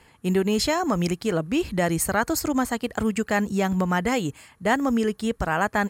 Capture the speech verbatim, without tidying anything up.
Indonesia memiliki lebih dari seratus rumah sakit rujukan yang memadai dan memiliki peralatan